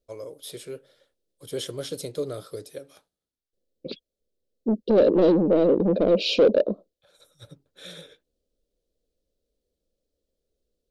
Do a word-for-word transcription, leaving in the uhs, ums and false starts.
好了，其实我觉得什么事情都能和解吧。对，那应该应该是的。